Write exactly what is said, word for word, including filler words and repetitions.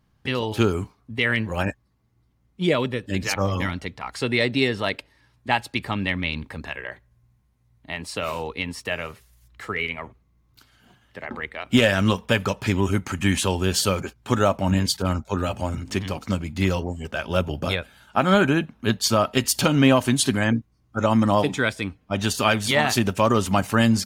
build Two. their in right. Yeah, with the, exactly. So. They're on TikTok. So the idea is like that's become their main competitor. And so instead of creating a, did I break up? Yeah, and look, they've got people who produce all this. So to put it up on Insta and put it up on TikTok's mm-hmm. no big deal when you're at that level. But yep. I don't know, dude. It's uh, it's turned me off Instagram. But I'm an old. Interesting. I just I just yeah. want to see the photos of my friends